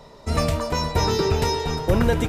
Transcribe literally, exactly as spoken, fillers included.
ఉన్నతి